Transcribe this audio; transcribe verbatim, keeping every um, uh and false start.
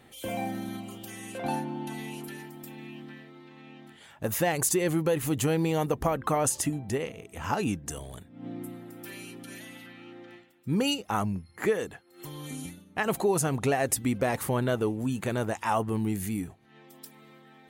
And thanks to everybody for joining me on the podcast today. How you doing? Me, I'm good. And of course, I'm glad to be back for another week, another album review.